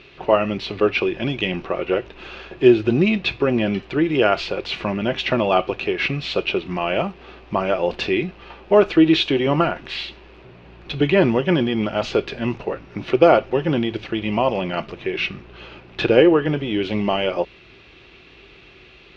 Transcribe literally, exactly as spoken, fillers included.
requirements of virtually any game project is the need to bring in three D assets from an external application such as Maya, Maya L T, or three D Studio Max. To begin, we're going to need an asset to import, and for that we're going to need a three D modeling application. Today we're going to be using Maya L T.